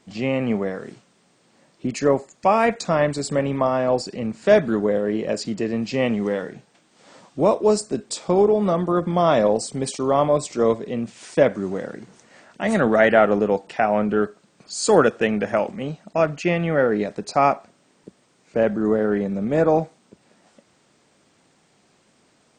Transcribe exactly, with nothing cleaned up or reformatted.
January. He drove five times as many miles in February as he did in January. What was the total number of miles Mister Ramos drove in February? I'm going to write out a little calendar sort of thing to help me. I'll have January at the top, February in the middle,